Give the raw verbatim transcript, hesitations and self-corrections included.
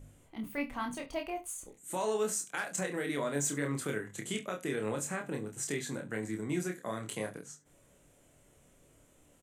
And free concert tickets? Follow us at Titan Radio on Instagram and Twitter to keep updated on what's happening with the station that brings you the music on campus.